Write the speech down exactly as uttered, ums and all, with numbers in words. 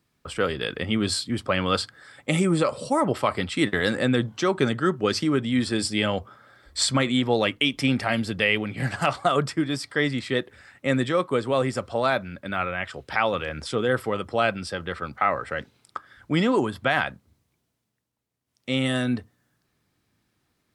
Australia did, and he was he was playing with us, and he was a horrible fucking cheater. And and the joke in the group was he would use his you know smite evil like eighteen times a day when you're not allowed to, just crazy shit. And the joke was, well, he's a paladin and not an actual paladin, so therefore the paladins have different powers, right? We knew it was bad, and